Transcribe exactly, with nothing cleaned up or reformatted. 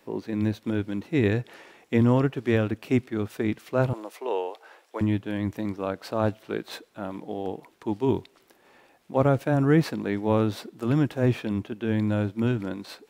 in this movement here in order to be able to keep your feet flat on the floor when you're doing things like side splits um, or pubu. What I found recently was the limitation to doing those movements